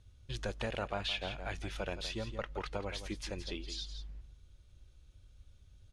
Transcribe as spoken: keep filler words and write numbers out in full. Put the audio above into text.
Els de terra baixa es diferencien per portar vestits senzills.